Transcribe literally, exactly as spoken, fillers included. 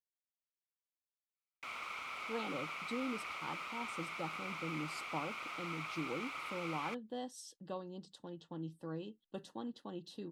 Granted, doing this podcast has definitely been the spark and the joy for a lot of this going into twenty twenty-three, but twenty twenty-two